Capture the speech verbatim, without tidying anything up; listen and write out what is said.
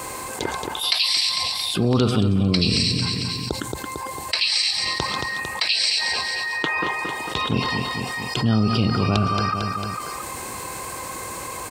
Sort of annoying. No, we can't go back.